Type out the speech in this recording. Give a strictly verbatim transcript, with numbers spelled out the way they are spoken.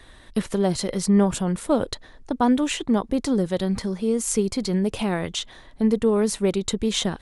If the letter is not on foot, the bundle should not be delivered until he is seated in the carriage and the door is ready to be shut.